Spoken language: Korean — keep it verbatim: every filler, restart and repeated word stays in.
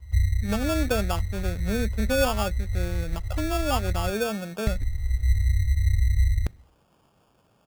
먹는데 막 눈이 부서워가지고 막 콧물 나고 난리였는데